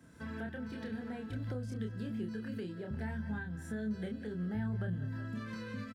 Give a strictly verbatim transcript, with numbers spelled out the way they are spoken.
Và trong chương trình hôm nay chúng tôi xin được giới thiệu tới quý vị giọng ca Hoàng Sơn đến từ Melbourne.